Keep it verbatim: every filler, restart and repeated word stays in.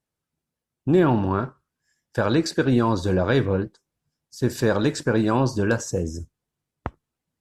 Néanmoins, faire l'expérience de la révolte, c'est faire l'expérience de l'ascèse.